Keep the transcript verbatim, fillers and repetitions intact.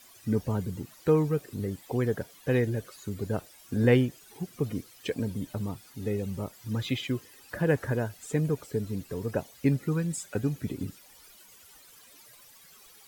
ꯅꯨꯄꯥꯗꯨꯕꯨ ꯇꯔꯨꯛꯔꯛ ꯂꯩ ꯀꯣꯏꯔꯒ ꯇꯔꯦꯠꯂꯛ ꯁꯨꯕꯗ ꯂꯩ ꯍꯨꯛꯄꯒꯤ ꯆꯠꯅꯕꯤ ꯑꯃ ꯂꯩꯔꯝꯕ ꯃꯁꯤꯁꯨ ꯈꯔ ꯈꯔ ꯁꯦꯝꯗꯣꯛ ꯁꯦꯝꯖꯤꯟ ꯇꯧꯔꯒ ꯏꯟꯐ꯭ꯂꯨꯋꯦꯟꯁ ꯑꯗꯨꯝ ꯄꯤꯔꯛꯏ꯫